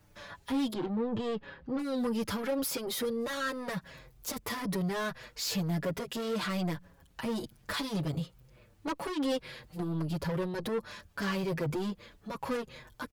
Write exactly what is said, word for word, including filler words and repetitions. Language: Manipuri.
ꯑꯩꯒꯤ ꯏꯃꯨꯡꯒꯤ ꯅꯣꯡꯃꯒꯤ ꯊꯧꯔꯝꯁꯤꯡꯁꯨ ꯅꯥꯟꯅ ꯆꯠꯊꯗꯨꯅ ꯁꯦꯟꯅꯒꯗꯒꯦ ꯍꯥꯏꯅ ꯑꯩ ꯈꯜꯂꯤꯕꯅꯤ꯫ ꯃꯈꯣꯏꯒꯤ ꯅꯣꯡꯃꯒꯤ ꯊꯧꯔꯝ ꯑꯗꯨ ꯀꯥꯏꯔꯒꯗꯤ ꯃꯈꯣꯏ